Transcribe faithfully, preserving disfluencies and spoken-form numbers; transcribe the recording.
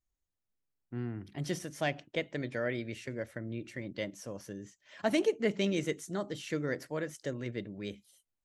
Mm. And just, it's like, get the majority of your sugar from nutrient dense sources. I think it, the thing is, it's not the sugar, it's what it's delivered with.